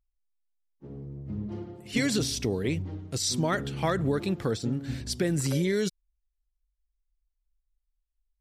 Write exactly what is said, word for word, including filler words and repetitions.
Here's a story. A smart, hard-working person spends years